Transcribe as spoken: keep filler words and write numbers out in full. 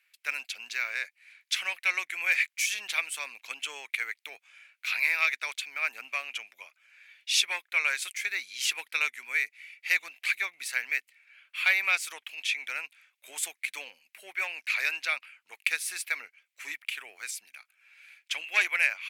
있다는 전제하에 천억 달러 규모의 핵 추진 잠수함 건조 계획도 강행하겠다고 천명한 연방정부가 십억 달러에서 최대 이십억 달러 규모의 해군 타격 미사일 및 하이마스로 통칭되는 고속기동 포병 다연장 로켓 시스템을 구입키로 했습니다. 정부가 이번에